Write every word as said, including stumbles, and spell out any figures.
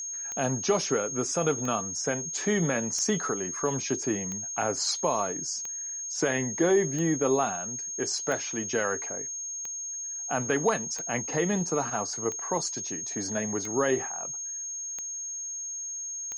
And Joshua, the son of Nun, sent two men secretly from Shittim as spies, saying, "Go view the land, especially Jericho." And they went and came into the house of a prostitute whose name was Rahab.